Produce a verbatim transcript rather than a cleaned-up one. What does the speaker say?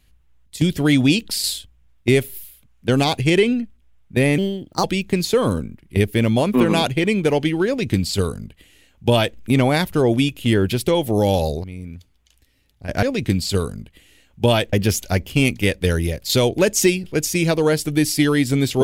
two, three weeks, if they're not hitting, then I'll be concerned. If in a month mm-hmm. they're not hitting, then I'll be really concerned. But, you know, after a week here, just overall, I mean, I'm really concerned. But I just, I can't get there yet. So let's see. Let's see how the rest of this series and this